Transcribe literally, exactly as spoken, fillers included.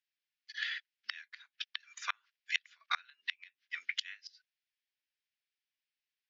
Der Kappdämpfer wird vor allen Dingen im Jazz